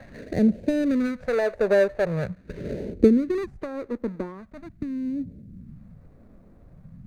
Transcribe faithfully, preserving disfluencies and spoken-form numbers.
and four minutes or legs away from you. Then you're going to start with the back of the feet